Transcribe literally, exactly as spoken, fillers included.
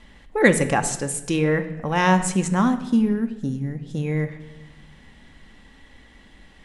Where is Augustus, dear? Alas, he's not here, here, here.